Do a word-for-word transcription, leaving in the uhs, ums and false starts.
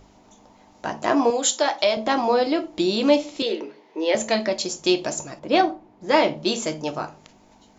Потому что это мой любимый фильм. Несколько частей посмотрел, завис от него.